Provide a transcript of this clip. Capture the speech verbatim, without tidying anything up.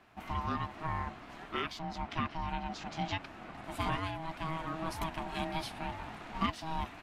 Actions are calculated and strategic. Is that how you look at it? Almost like an industry? Absolutely.